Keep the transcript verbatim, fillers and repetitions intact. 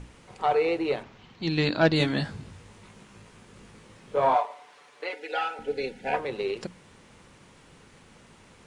or area. Или ариями. So they belong to the family.